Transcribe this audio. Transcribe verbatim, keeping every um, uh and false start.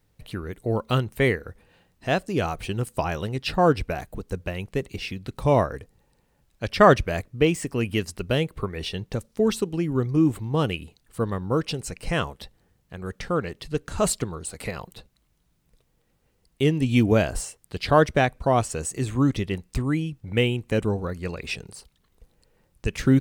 inaccurate or unfair, have the option of filing a chargeback with the bank that issued the card. A chargeback basically gives the bank permission to forcibly remove money from a merchant's account and return it to the customer's account. In the U S, the chargeback process is rooted in three main federal regulations: the Truth